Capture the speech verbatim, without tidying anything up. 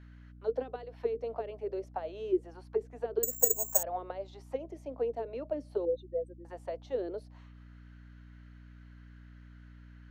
No trabalho feito em quarenta e dois países, os pesquisadores perguntaram a mais de cento e cinquenta mil pessoas de dez a dezessete anos